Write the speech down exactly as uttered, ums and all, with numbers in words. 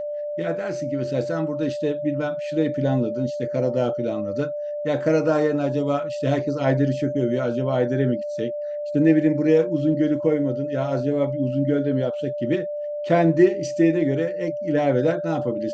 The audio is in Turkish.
Ya dersin ki mesela sen burada işte bilmem şurayı planladın, işte Karadağ planladın. Ya Karadağ yerine acaba işte herkes Ayder'i çok övüyor. Acaba Ayder'e mi gitsek? İşte ne bileyim buraya Uzungöl'ü koymadın. Ya acaba bir Uzungöl'de mi yapsak gibi kendi isteğine göre ek ilaveler ne yapabilirsin?